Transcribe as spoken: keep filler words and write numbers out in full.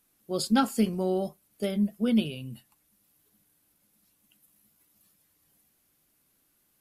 was nothing more than whinnying.